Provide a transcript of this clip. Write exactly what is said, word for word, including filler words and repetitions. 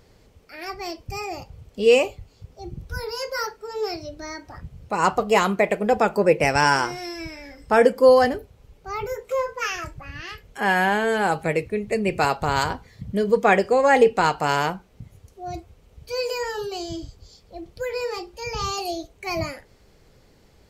ఏ పాపకి ఆమె పెట్టకుండా పడుకోబెట్టావా? పడుకో అను. పడుకుంటుంది పాప. నువ్వు పడుకోవాలి పాప.